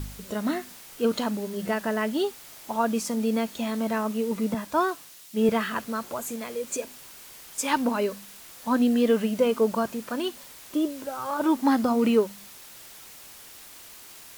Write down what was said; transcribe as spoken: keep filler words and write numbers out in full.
भित्रमा एउटा भूमिकाका लागि अडिसन दिन क्यामेरा अघि उभिँदा त मेरा हातमा पसिनाले च्याप च्याप भयो अनि मेरो हृदयको गति पनि तीव्र रूपमा दौडियो।